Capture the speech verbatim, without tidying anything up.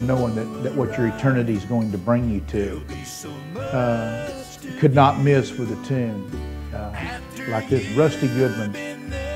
knowing that, that what your eternity is going to bring you to. Uh, could not miss with a tune uh, like this. Rusty Goodman